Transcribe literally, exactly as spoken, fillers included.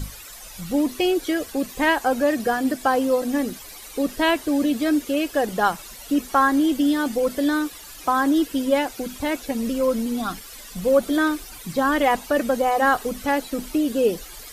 बूटें च उत्थै अगर गंद पाई ओड़ङन उत्थै टूरिज्म केह् करदा कि पानी दियां बोतलां पानी पियै उत्थै छंडी ओड़नियां बोतलां जां रैपर बगैरा उत्थै सुट्टी गे